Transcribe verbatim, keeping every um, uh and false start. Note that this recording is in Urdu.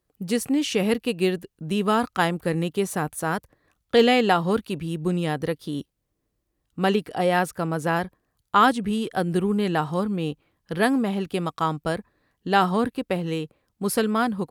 جس نے شہر کے گرد دیوار قائم کرنے کے ساتھ ساتھ قلعہ لاہور کی بھی بنیاد رکھی ملک ایاز کا مزار آج بھی اندرون لاہور میں رنگ محل کے مقام پر لاہور کے پہلے مسلمان